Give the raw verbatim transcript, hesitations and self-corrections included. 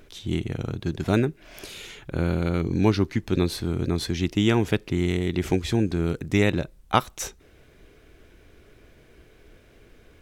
qui est euh, de, de Vannes. Euh, moi, j'occupe dans ce, dans ce G T I A en fait les, les fonctions de D L Art.